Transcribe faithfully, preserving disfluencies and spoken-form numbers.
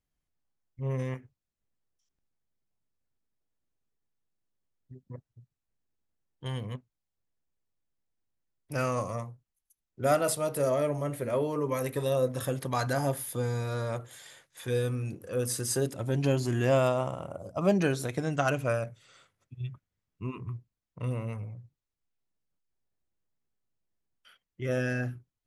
مم. مم. اه اه. لا انا سمعت ايرون مان في الاول، وبعد كده دخلت بعدها في في سلسلة افنجرز اللي هي افنجرز، اكيد انت عارفها يعني. مم. مم. ياه.